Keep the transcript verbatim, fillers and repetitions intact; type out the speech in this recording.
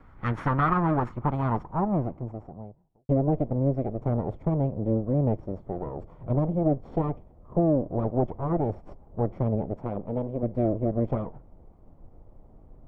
And so not only was he putting out his own music consistently, he would look at the music at the time that was trending and do remixes for those. And then he would check who, like which artists were trending at the time, and then he would do, he would reach out